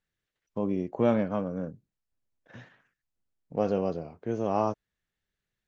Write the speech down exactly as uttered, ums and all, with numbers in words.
거기 고향에 가면은. 맞아, 맞아. 그래서 아,